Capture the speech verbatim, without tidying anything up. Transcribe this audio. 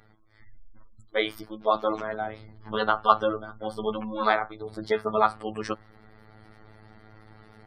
Basic cu toată lumea la are. Bă, dar toată lumea, o să văd mult mai rapid, o să încerc să vă las totuși